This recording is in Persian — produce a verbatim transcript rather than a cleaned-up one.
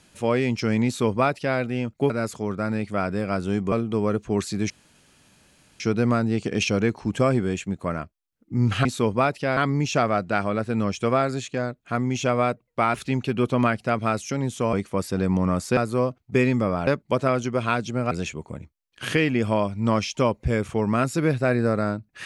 فای اینچوینی صحبت کردیم. گفت از خوردن یک وعده غذایی بال دوباره پرسیده شده، من یک اشاره کوتاهی بهش میکنم. هم صحبت کرد هم میشود در حالت ناشتا ورزش کرد، هم میشود گفتیم که دو تا مکتب هست، چون این ساعت یک فاصله مناسب غذا بریم و بعد با توجه به حجم ورزش بکنیم. خیلی ها ناشتا پرفورمنس بهتری دارن.